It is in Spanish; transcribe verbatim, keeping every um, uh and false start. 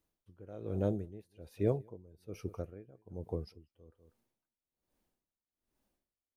Grado en Administración, comenzó su carrera como consultor.